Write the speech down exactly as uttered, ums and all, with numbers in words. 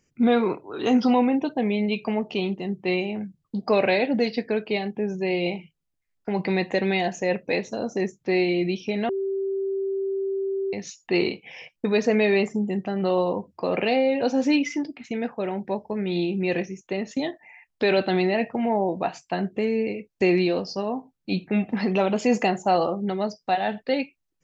Me, en su momento también di como que intenté correr, de hecho creo que antes de como que meterme a hacer pesas, este, dije, no, este, y pues ahí me ves intentando correr, o sea, sí, siento que sí mejoró un poco mi, mi resistencia, pero también era como bastante tedioso y cum- la verdad sí es cansado, nomás pararte.